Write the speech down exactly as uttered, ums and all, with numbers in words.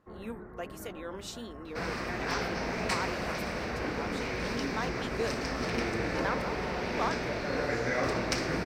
you, like you said, you're a machine. You're, you're an athlete. Your body has to maintain option. And you might be good. And I'm talking about you are good.